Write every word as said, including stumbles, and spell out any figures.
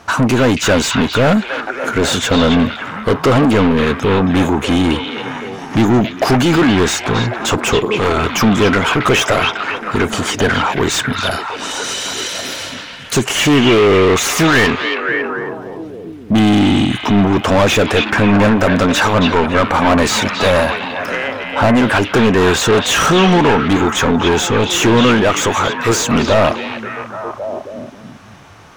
한계가 있지 않습니까? 그래서 저는 어떠한 경우에도 미국이 미국 국익을 위해서도 접촉, 어, 중재를 할 것이다. 이렇게 기대를 하고 있습니다. 특히 그 스틸렌 미 국무부 동아시아 태평양 담당 차관보가 방한했을 때 한일 갈등에 대해서 처음으로 미국 정부에서 지원을 약속했습니다.